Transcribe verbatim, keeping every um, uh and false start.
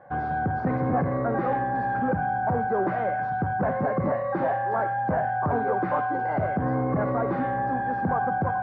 Six pack, unload this clip on your ass. Rat tat tat tat like that on your fucking ass. As I get through this motherfucker.